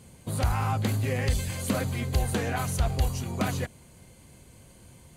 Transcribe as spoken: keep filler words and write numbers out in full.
Závidieť, slepý pozerá sa, počúvaš.